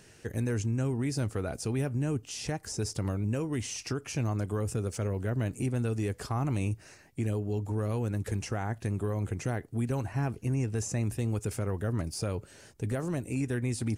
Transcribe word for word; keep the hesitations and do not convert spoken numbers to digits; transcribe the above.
And there's no reason for that. So we have no check system or no restriction on the growth of the federal government, even though the economy, you know, will grow and then contract and grow and contract. We don't have any of the same thing with the federal government. So the government either needs to be